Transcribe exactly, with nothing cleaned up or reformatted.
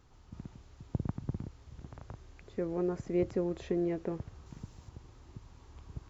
чего на свете лучше нету